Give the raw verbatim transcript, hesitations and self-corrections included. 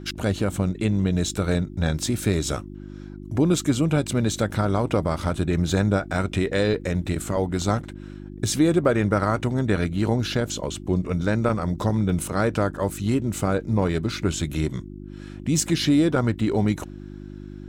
Sprecher von Innenministerin Nancy Faeser. Bundesgesundheitsminister Karl Lauterbach hatte dem Sender R T L N T V gesagt, es werde bei den Beratungen der Regierungschefs aus Bund und Ländern am kommenden Freitag auf jeden Fall neue Beschlüsse geben. Dies geschehe, damit die Omikron